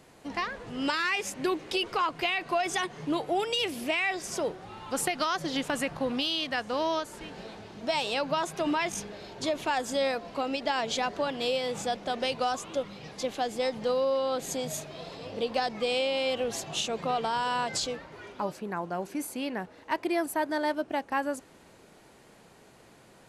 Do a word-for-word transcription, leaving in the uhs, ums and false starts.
Tá? Mais do que qualquer coisa no universo. Você gosta de fazer comida, doce? Bem, eu gosto mais de fazer comida japonesa, também gosto de fazer doces, brigadeiros, chocolate. Ao final da oficina, a criançada leva para casa as